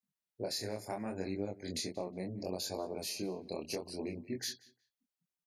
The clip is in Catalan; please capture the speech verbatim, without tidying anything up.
La seva fama deriva principalment de la celebració dels Jocs Olímpics.